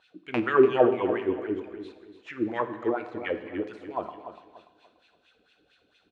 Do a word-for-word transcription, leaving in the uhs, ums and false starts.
Been very long no radio principles. She remarked glancing at me at the spot.